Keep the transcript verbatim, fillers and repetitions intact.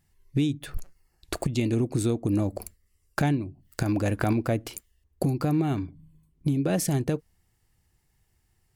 Baitu tukugyenda orikuza oku n'oku. Kanu kamugarukamu kati. Kwonka maama nimbaasa nta